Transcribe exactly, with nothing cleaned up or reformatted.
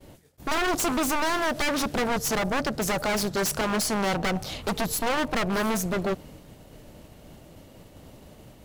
На улице Безымянной также проводятся работы по заказу ТСК «Мосэнерго». И тут снова проблемы с БГУ.